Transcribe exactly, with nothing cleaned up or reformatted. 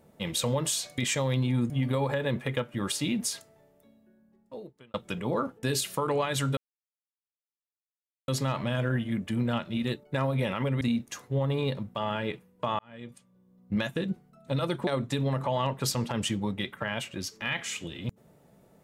So once be showing you, you go ahead and pick up your seeds, open up the door. This fertilizer does not matter. You do not need it. Now, again, I'm going to be the twenty by five method. Another cool I did want to call out, because sometimes you will get crashed, is actually